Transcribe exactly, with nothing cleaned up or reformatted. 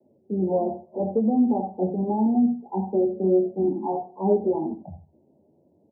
He was president of Economics Association of Ireland.